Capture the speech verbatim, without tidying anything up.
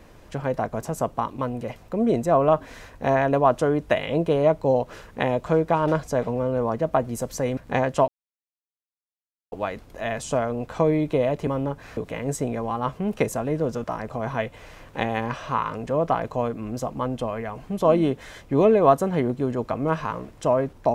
就係大概七十八蚊嘅。咁然之後啦，誒、呃、你話最頂嘅一個誒、呃、區間啦，就係講緊你話一百二十四誒作為誒上區嘅一千蚊啦，條頸線嘅話啦，咁其實呢度就大概係誒行咗大概五十蚊左右。咁所以如果你話真係要叫做咁樣行，再度